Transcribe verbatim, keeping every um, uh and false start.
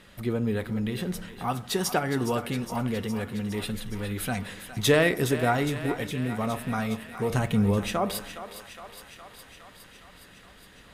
given me recommendations. I've just started working on getting recommendations, to be very frank. Jay is a guy who attended one of my growth hacking workshops.